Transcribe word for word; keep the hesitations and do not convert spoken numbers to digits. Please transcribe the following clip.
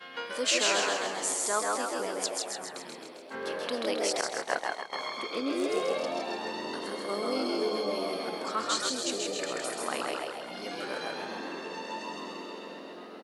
The Charlotte and a stealthy glance Captain Lake started up. The instinct of a lonely woman unconsciously choosing towards the light.